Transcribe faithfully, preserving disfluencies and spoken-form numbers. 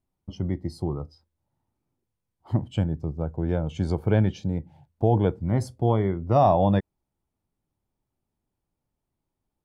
će biti sudac. Općenito tako, jedan šizofrenični pogled, nespojiv, da, onaj